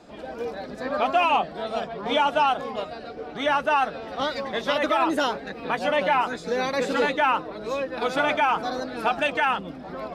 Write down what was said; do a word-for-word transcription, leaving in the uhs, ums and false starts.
কত দুই হাজার দুই হাজার দেড়শো টাকা পাঁচশো টাকা পাঁচশো টাকা ছয়শো টাকা সাত টাকা